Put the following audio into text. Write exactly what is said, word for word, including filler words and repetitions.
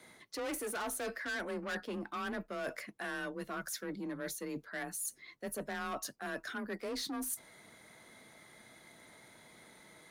Joyce is also currently working on a book uh, with Oxford University Press that's about uh, congregational